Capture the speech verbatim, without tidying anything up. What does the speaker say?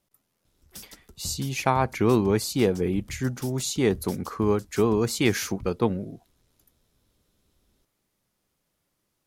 西沙折额蟹为蜘蛛蟹总科折额蟹属的动物。